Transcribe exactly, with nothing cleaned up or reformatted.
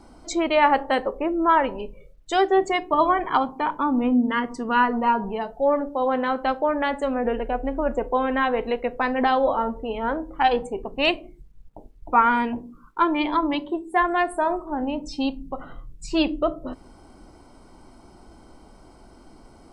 પૂછી રહ્યા હતા તો કે માળીએ। ચોથો છે પવન આવતા અમે નાચવા લાગ્યા। કોણ પવન આવતા કોણ નાચવા માંડ્યું? એટલે કે આપણે ખબર છે પવન આવે એટલે કે પાંદડાઓ આમથી આમ થાય છે તો કે પાન। અને અમે ખિસ્સામાં શંખ અને છીપ છીપ